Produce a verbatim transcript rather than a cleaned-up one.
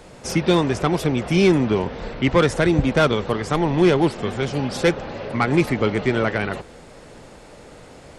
Sitio donde estamos emitiendo y por estar invitados, porque estamos muy a gusto. Es un set magnífico el que tiene la cadena.